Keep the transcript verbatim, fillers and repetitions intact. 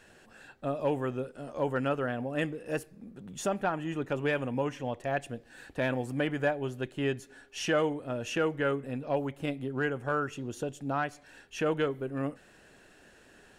Uh, over the uh, over another animal, and that's sometimes usually because we have an emotional attachment to animals. Maybe that was the kid's show uh, show goat, and oh, we can't get rid of her. She was such a nice show goat, but